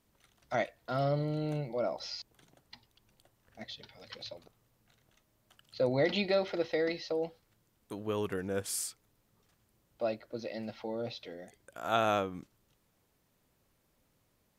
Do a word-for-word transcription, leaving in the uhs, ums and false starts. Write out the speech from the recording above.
Alright, um, what else? Actually, I probably could have sold it. So where'd you go for the fairy soul? The wilderness. Like, was it in the forest, or? Um...